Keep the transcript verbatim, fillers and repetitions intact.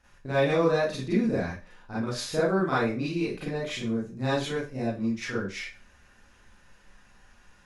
And I know that to do that, I must sever my immediate connection with Nazareth Avenue Church.